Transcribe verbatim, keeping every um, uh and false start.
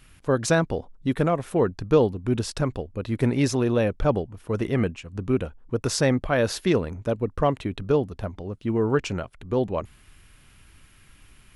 For example, you cannot afford to build a Buddhist temple, but you can easily lay a pebble before the image of the Buddha with the same pious feeling that would prompt you to build a temple if you were rich enough to build one.